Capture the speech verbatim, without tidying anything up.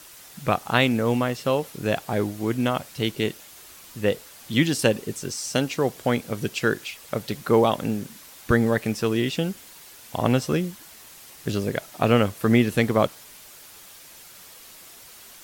but I know myself that I would not take it that you just said it's a central point of the church of to go out and bring reconciliation. Honestly, it's just like, I don't know, for me to think about